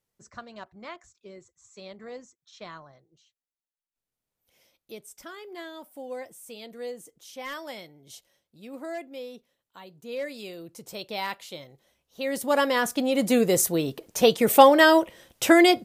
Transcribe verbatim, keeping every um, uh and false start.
Coming up next is Sandra's Challenge. It's time now for Sandra's Challenge. You heard me. I dare you to take action. Here's what I'm asking you to do this week. Take your phone out, turn it